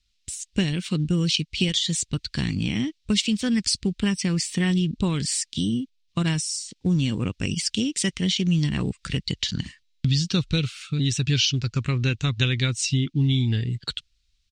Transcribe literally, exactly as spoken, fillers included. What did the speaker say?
W Perth odbyło się pierwsze spotkanie poświęcone współpracy Australii, Polski oraz Unii Europejskiej w zakresie minerałów krytycznych. Wizyta w Perth jest pierwszym tak naprawdę etap delegacji unijnej,